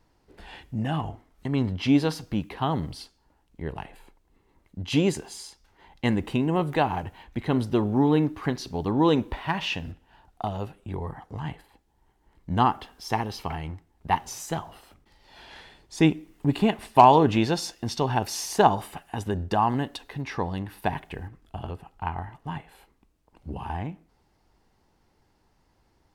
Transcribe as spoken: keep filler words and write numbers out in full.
No, it means Jesus becomes your life. Jesus and the kingdom of God becomes the ruling principle, the ruling passion of your life, not satisfying that self. See, we can't follow Jesus and still have self as the dominant controlling factor of our life. Why?